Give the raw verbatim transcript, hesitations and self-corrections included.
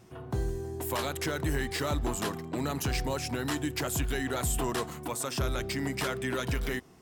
فقط کردی هیکل بزرگ، اونم چشماش نمیدید کسی غیر از تو رو، واسه شلکی میکردی رگ غیر